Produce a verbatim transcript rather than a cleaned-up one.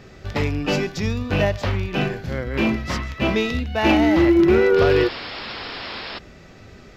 Things you do that really hurts me bad, but it